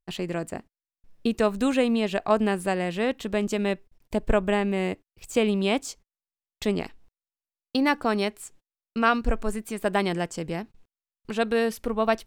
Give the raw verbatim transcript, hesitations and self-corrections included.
naszej drodze. I to w dużej mierze od nas zależy, czy będziemy te problemy chcieli mieć, czy nie. I na koniec mam propozycję zadania dla Ciebie, żeby spróbować